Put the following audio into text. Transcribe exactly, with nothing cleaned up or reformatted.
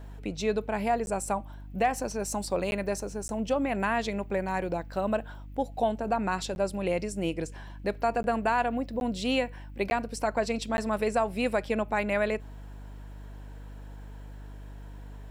pedido para a realização dessa sessão solene, dessa sessão de homenagem no plenário da Câmara por conta da Marcha das Mulheres Negras. Deputada Dandara, muito bom dia. Obrigada por estar com a gente mais uma vez ao vivo aqui no painel eletrônico.